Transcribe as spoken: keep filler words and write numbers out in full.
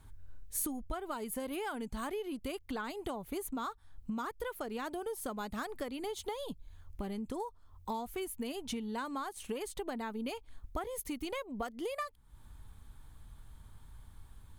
સુપરવાઇઝરે અણધારી રીતે ક્લાયન્ટ ઓફિસમાં માત્ર ફરિયાદોનું સમાધાન કરીને જ નહીં, પરંતુ ઓફિસને જિલ્લામાં શ્રેષ્ઠ બનાવીને પરિસ્થિતિને બદલી નાખી.